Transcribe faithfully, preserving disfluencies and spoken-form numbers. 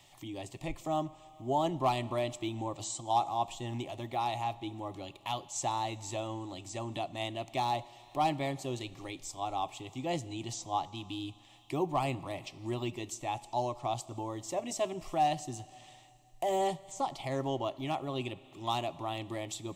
for you guys to pick from. One, Brian Branch being more of a slot option, and the other guy I have being more of your like outside zone, like zoned up, manned up guy. Brian Branch, though, is a great slot option. If you guys need a slot D B, go Brian Branch. Really good stats all across the board. seventy-seven press is, eh, it's not terrible, but you're not really going to line up Brian Branch to go